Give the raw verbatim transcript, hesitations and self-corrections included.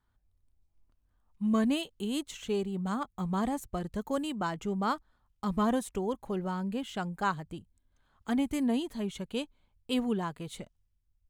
મને એ જ શેરીમાં અમારા સ્પર્ધકોની બાજુમાં અમારો સ્ટોર ખોલવા અંગે શંકા હતી અને તે નહીં થઈ શકે એવું લાગે છે.